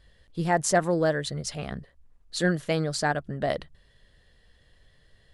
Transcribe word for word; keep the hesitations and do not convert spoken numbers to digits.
He had several letters in his hand. Sir Nathaniel sat up in bed.